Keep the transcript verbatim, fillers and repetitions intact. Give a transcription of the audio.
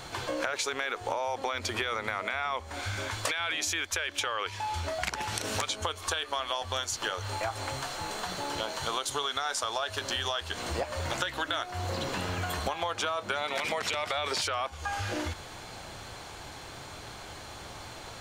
Actually made it all blend together now. Now, now do you see the tape, Charlie? Once you put the tape on, it all blends together. Yeah. Okay. It looks really nice. I like it. Do you like it? Yeah. I think we're done. One more job done. One more job out of the shop.